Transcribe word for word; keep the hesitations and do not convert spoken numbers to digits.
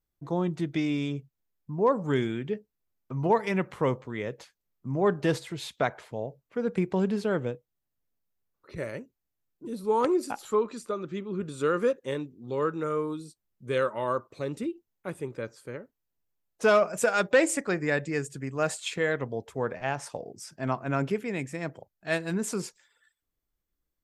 going to be more rude, more inappropriate, more disrespectful for the people who deserve it. Okay. As long as it's focused on the people who deserve it, and Lord knows there are plenty, I think that's fair. So, so uh, basically the idea is to be less charitable toward assholes. And I'll, and I'll give you an example. And, and this is,